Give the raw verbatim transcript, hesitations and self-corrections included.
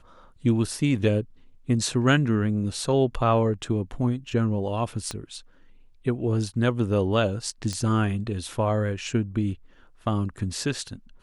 you will see that in surrendering the sole power to appoint general officers, it was nevertheless designed as far as should be found consistent